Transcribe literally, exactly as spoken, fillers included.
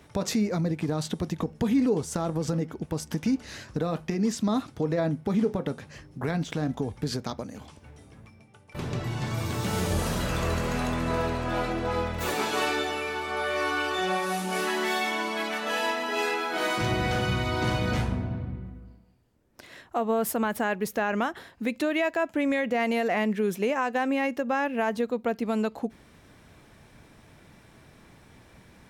पछि अमेरिकी राष्ट्रपतिको पहिलो सार्वजनिक उपस्थिति र टेनिसमा पोल्यान्ड पहिलो पटक ग्रान्ड स्ल्यामको विजेता बन्यो। अब समाचार विस्तारमा। विक्टोरियाका प्रिमियर ड्यानियल एन्ड्रुजले आगामी आइतबार राज्यको प्रतिबन्ध